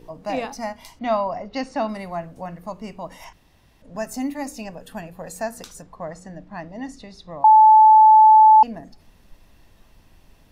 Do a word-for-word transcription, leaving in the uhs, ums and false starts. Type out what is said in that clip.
But yeah. uh, no, just so many one, wonderful people. What's interesting about twenty-four Sussex, of course, in the Prime Minister's role,